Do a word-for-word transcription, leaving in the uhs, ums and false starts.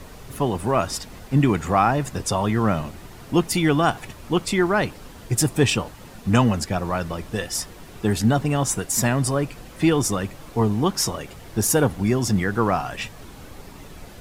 full of rust, into a drive that's all your own. Look to your left, look to your right. It's official. No one's got a ride like this. There's nothing else that sounds like, feels like, or looks like the set of wheels in your garage.